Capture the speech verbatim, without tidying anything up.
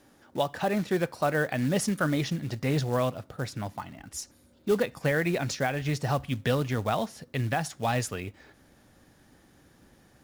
while cutting through the clutter and misinformation in today's world of personal finance. You'll get clarity on strategies to help you build your wealth, invest wisely,